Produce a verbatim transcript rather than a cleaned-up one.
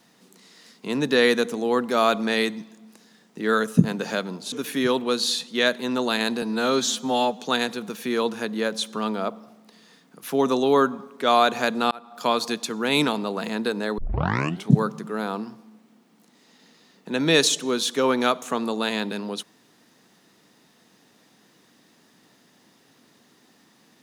In the day that the Lord God made the earth and the heavens, the field was yet in the land, and no small plant of the field had yet sprung up. For the Lord God had not caused it to rain on the land, and there was rain to work the ground. And a mist was going up from the land and was